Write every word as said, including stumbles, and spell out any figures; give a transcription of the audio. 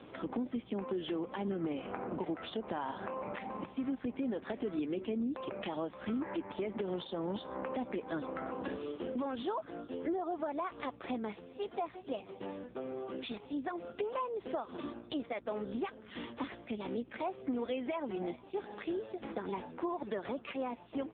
Concession Peugeot à Nonay, groupe Chopard. Si vous souhaitez notre atelier mécanique, carrosserie et pièces de rechange, tapez un. Bonjour, me revoilà après ma super sieste. Je suis en pleine forme et ça tombe bien parce que la maîtresse nous réserve une surprise dans la cour de récréation.